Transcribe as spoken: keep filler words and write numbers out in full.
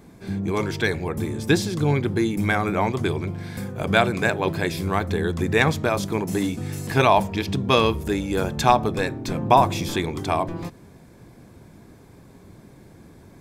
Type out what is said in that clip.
you'll understand what it is. This is going to be mounted on the building, about in that location right there. The downspout is going to be cut off just above the uh, top of that uh, box you see on the top.